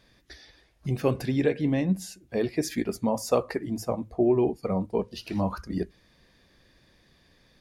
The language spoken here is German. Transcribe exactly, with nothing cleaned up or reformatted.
Infanterieregiments, welches für das Massaker in San Polo verantwortlich gemacht wird.